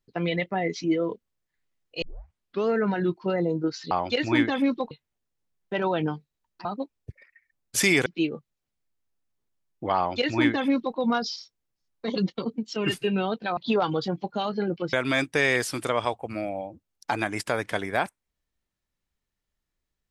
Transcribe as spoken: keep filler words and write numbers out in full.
también he padecido eh, todo lo maluco de la industria. Wow, ¿Quieres muy, contarme un poco? Pero bueno, hago sí, contigo. wow, ¿Quieres muy, contarme un poco más, perdón, sobre tu nuevo trabajo? Aquí vamos, enfocados en lo positivo. realmente es un trabajo como analista de calidad.